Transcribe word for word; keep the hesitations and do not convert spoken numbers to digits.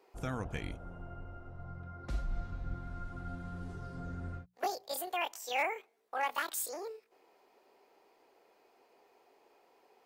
Therapy. Wait, isn't there a cure? Or a vaccine?